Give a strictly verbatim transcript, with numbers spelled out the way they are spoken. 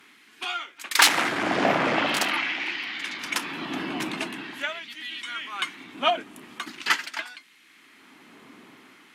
Loaded.